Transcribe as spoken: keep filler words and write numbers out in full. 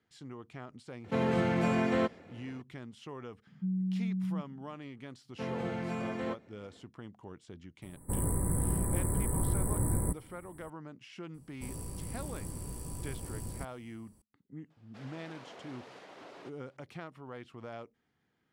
into account and saying you can sort of keep from running against the shoals of what the Supreme Court said you can't do. And people said, look, the federal government shouldn't be telling districts how you manage to uh, account for race without